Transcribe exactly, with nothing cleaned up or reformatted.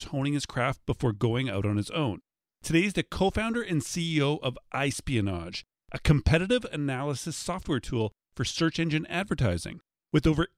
honing his craft before going out on his own. Today he's the co-founder and C E O of iSpionage, a competitive analysis software tool for search engine advertising. With over